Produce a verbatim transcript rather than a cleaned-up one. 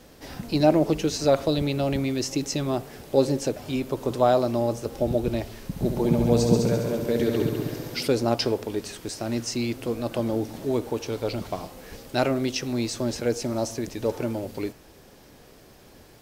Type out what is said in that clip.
I naravno hoću da se zahvalim i na onim investicijama. Loznica je ipak odvajala novac da pomogne kupovinom vozila u prethodnom periodu, što je značilo policijskoj stanici i na tome uvek hoću da kažem hvala. Naravno, mi ćemo i svojim sredstvima nastaviti da opremamo policiju.